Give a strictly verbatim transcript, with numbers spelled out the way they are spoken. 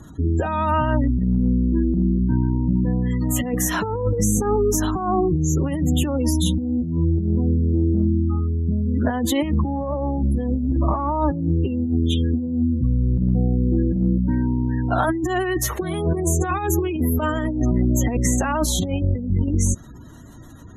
dark. Text wholesome hearts with joy's magic woven on each moon. Under twinkling stars we find textiles shaped in peace.